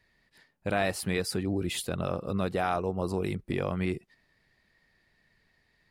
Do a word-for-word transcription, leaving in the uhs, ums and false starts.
ráeszmélsz, hogy úristen, a, a nagy álom az olimpia, ami